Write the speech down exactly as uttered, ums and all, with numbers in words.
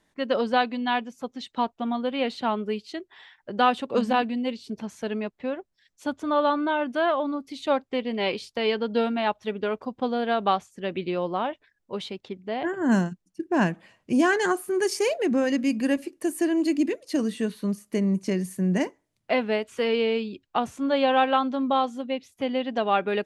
de özel günlerde satış patlamaları yaşandığı için daha çok Hı hı. özel günler için tasarım yapıyorum. Satın alanlar da onu tişörtlerine işte ya da dövme yaptırabiliyor, kopalara bastırabiliyorlar o şekilde. Ha, süper. Yani aslında şey mi böyle bir grafik tasarımcı gibi mi çalışıyorsun sitenin içerisinde? Evet, e, aslında yararlandığım bazı web siteleri de var böyle